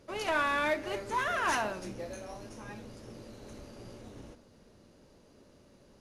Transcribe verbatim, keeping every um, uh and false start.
We are. Good job. We get it all the time.